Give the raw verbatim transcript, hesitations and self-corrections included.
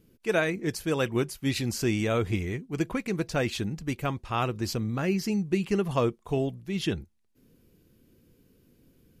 G'day, it's Phil Edwards, Vision C E O here, with a quick invitation to become part of this amazing beacon of hope called Vision.